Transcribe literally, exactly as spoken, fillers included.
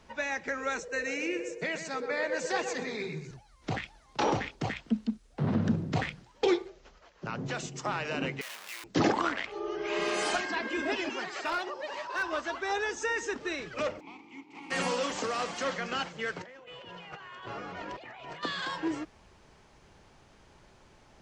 Back and rest at ease. Here's some bare necessities. Now just try that again, you. What's that you hit him with, son? That was a bare necessity. Look, you tail loose or I'll jerk a knot in your tail.